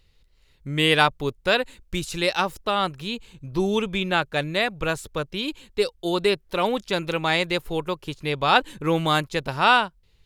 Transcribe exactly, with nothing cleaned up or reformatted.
मेरा पुत्तर पिछले हफ्तांत गी दूरबीना कन्नै बरहस्पति ते ओह्दे त्र'ऊं चंद्रमाएं दे फोटो खिच्चने बाद रोमांचत हा।